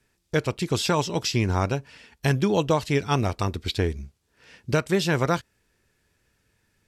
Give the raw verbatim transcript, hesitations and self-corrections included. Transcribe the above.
het artikel zelfs ook zien hadden en doe al dacht hier aandacht aan te besteden. Dat wist en verdacht